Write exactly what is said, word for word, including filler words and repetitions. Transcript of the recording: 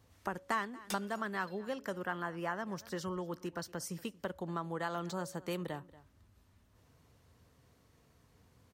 Per tant, vam demanar a Google que durant la diada mostrés un logotip específic per commemorar l'onze de setembre.